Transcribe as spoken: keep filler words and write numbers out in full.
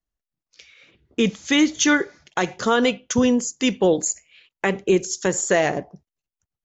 It featured iconic twin steeples at its facade.